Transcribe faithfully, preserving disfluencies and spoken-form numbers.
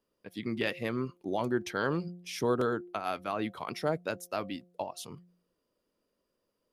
If you can get him longer term, shorter uh, value contract, that's that would be awesome.